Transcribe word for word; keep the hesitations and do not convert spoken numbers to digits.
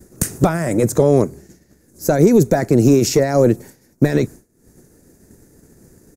bang, it's gone. So he was back in here, showered, manic.